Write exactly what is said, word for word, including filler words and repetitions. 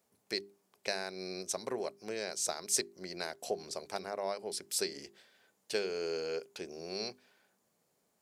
ปิดการสำรวจเมื่อสามสิบมีนาคมสองพันห้าร้อยหกสิบสี่เจอถึง